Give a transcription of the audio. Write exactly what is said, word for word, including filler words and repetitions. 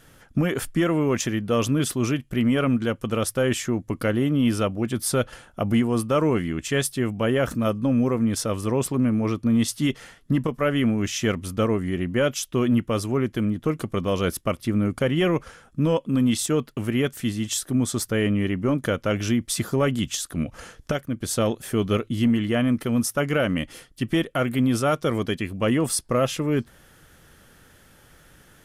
Мы в первую очередь должны служить примером для подрастающего поколения и заботиться об его здоровье. Участие в боях на одном уровне со взрослыми может нанести непоправимый ущерб здоровью ребят, что не позволит им не только продолжать спортивную карьеру, но нанесет вред физическому состоянию ребенка, а также и психологическому. Так написал Федор Емельяненко в Инстаграме. Теперь организатор вот этих боев спрашивает,